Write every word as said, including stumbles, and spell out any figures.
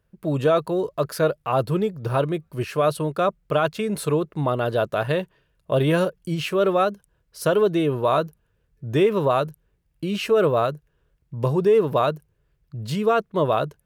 पूजा को अक्सर आधुनिक धार्मिक विश्वासों का प्राचीन स्रोत माना जाता है और यह ईश्वरवाद, सर्वदेववाद, देववाद, ईश्वरवाद, बहुदेववाद, जीवात्मवाद